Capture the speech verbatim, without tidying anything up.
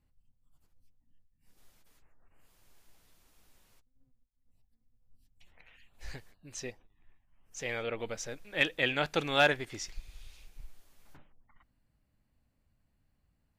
Sí, sí, no te preocupes. eh. El, el no estornudar es difícil.